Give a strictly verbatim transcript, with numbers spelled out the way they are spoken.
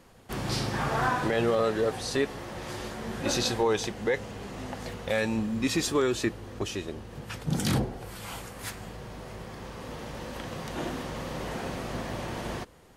Manual drive seat. This is for your seat back, and this is for your seat position.